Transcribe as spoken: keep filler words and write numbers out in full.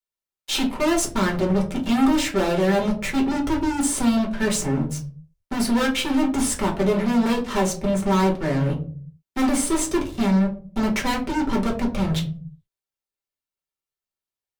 She corresponded with the English writer on the treatment of insane persons, whose work she had discovered in her late husband's library, and assisted him in attracting public attention.